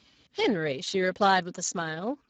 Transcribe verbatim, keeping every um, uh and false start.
"Henry," she replied with a smile.